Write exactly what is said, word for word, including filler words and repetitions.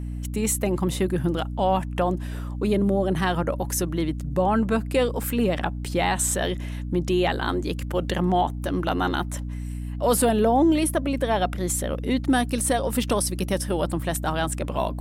Den kom tjugo arton och genom åren här har det också blivit barnböcker och flera pjäser. Meddelan gick på Dramaten bland annat. Och så en lång lista på litterära priser och utmärkelser och förstås, vilket jag tror att de flesta har ganska bra